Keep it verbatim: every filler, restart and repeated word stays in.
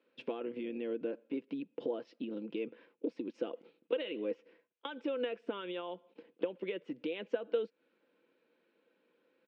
spot review in there with the fifty plus Elam game. We'll see what's up. But anyways, until next time, y'all, don't forget to dance out those